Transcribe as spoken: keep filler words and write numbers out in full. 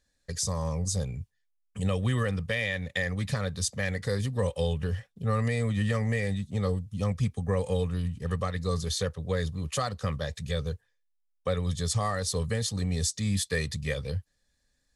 like songs. And, you know, we were in the band and we kind of disbanded because you grow older. You know what I mean? When you're young men, you, you know, young people grow older. Everybody goes their separate ways. We would try to come back together, but it was just hard. So eventually me and Steve stayed together.